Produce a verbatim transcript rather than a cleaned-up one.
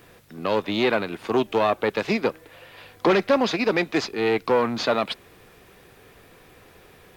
no dieran el fruto apetecido. Conectamos seguidamente eh, con San Abst...